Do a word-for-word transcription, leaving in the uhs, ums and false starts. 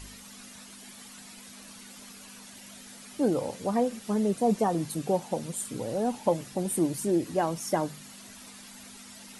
是哦，我还我还没在家里煮过红薯诶，因为红红薯是要消